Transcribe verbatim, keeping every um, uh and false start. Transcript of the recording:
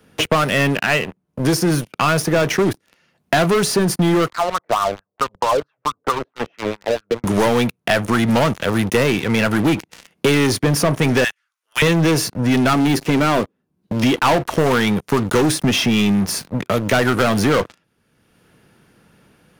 And I, this is honest to God truth. Ever since New York Comic Con, the buzz for Ghost Machine has been growing every month, every day. I mean, every week. It has been something that when this the nominees came out, the outpouring for Ghost Machine's uh, Geiger Ground Zero.